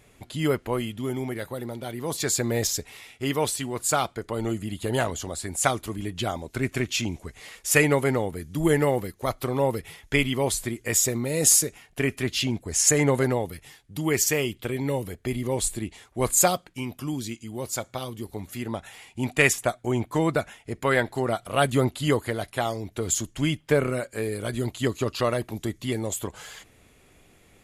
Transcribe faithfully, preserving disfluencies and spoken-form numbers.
Anch'io, e poi i due numeri a quali mandare i vostri sms e i vostri WhatsApp, e poi noi vi richiamiamo, insomma senz'altro vi leggiamo. Tre tre cinque sei nove nove due nove quattro nove per i vostri sms, tre tre cinque sei nove nove due sei tre nove per i vostri WhatsApp, inclusi i WhatsApp audio con firma in testa o in coda, e poi ancora Radio Anch'io, che è l'account su Twitter, eh, Radio Anch'io chiocciola rai punto it è il nostro